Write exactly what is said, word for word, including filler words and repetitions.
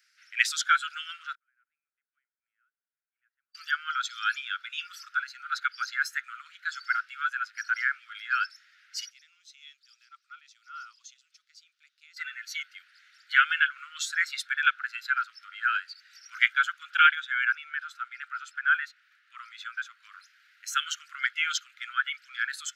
En estos casos no vamos a tolerar ningún tipo de impunidad y le hacemos un llamado a la ciudadanía. Venimos fortaleciendo las capacidades tecnológicas y operativas de la Secretaría de Movilidad. Si tienen un incidente donde hay una persona lesionada o si es un choque simple, quédense en el sitio. Llamen al uno dos tres y esperen la presencia de las autoridades, porque en caso contrario se verán inmersos también en procesos penales por omisión de socorro. Estamos comprometidos con que no haya impunidad en estos